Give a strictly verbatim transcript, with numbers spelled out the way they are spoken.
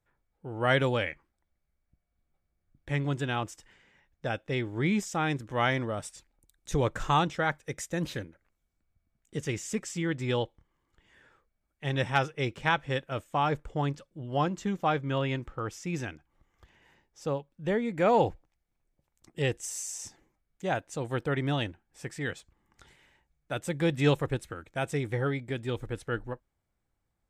right away. Penguins announced that they re-signed Bryan Rust to a contract extension. It's a six-year deal, and it has a cap hit of five point one two five million dollars per season. So there you go. It's, yeah, it's over thirty million dollars, six years. That's a good deal for Pittsburgh. That's a very good deal for Pittsburgh.